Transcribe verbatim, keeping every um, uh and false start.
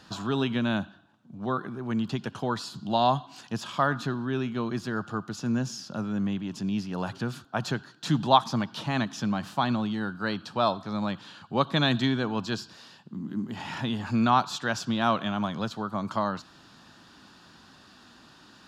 is really going to work. When you take the course law, it's hard to really go, is there a purpose in this other than maybe it's an easy elective? I took two blocks of mechanics in my final year of grade twelve because I'm like, what can I do that will just not stress me out? And I'm like, let's work on cars.